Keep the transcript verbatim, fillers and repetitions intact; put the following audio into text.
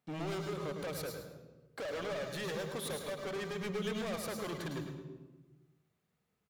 ମୁଁ ଏବେ ହତାଶ, କାରଣ ଆଜି ଏହାକୁ ସଫା କରେଇଦେବି ବୋଲି ମୁଁ ଆଶା କରୁଥିଲି।